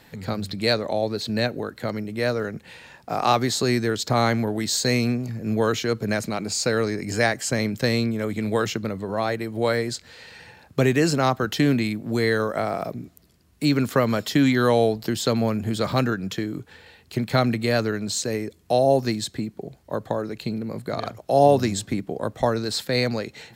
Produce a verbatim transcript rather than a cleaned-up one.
It mm-hmm. comes together, all this network coming together. And uh, obviously there's time where we sing and worship, and that's not necessarily the exact same thing. You know, we can worship in a variety of ways. But it is an opportunity where um, even from a two-year-old through someone who's one hundred and two can come together and say, all these people are part of the kingdom of God. Yeah. All mm-hmm. these people are part of this family.